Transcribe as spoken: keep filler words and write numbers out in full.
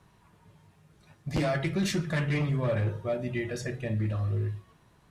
The article should contain U R L where the dataset can be downloaded.